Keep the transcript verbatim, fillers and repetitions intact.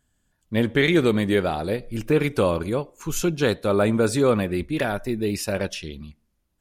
Nel periodo medievale il territorio fu soggetto alla invasione dei pirati e dei saraceni.